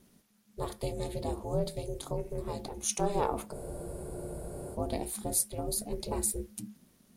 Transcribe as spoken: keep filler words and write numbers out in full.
Nachdem er wiederholt wegen Trunkenheit am Steuer aufgehört wurde, er fristlos entlassen.